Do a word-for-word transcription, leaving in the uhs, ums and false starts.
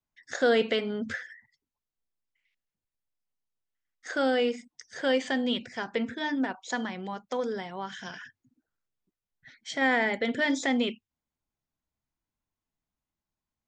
เคยเป็นเคยเคยสนิทค่ะเป็นเพื่อนแบบสมัยมต้นแล้วอะค่ะใช่เป็นเพื่อนสนิท